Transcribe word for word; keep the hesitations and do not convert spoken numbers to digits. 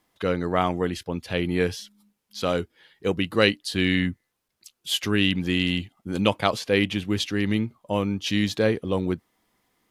going around, really spontaneous. So it'll be great to stream the the knockout stages we're streaming on Tuesday, along with